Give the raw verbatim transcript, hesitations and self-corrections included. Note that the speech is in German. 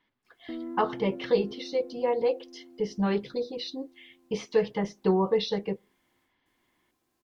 Auch der kretische Dialekt des Neugriechischen ist durch das Dorische geprägt.